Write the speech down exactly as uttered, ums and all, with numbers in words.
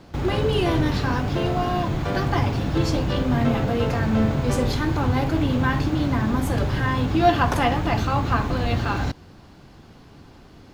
ไม่มีเลยนะคะพี่ว่าตั้งแต่ที่พี่เช็คอินมาเนี่ยบริการรีเซพชันตอนแรกก็ดีมากที่มีน้ำมาเสิร์ฟให้พี่ประทับใจตั้งแต่เข้าพักเลยค่ะ